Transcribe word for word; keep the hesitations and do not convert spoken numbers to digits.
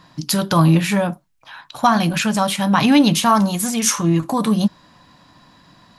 就等于是换了一个社交圈吧，因为你知道你自己处于过度影。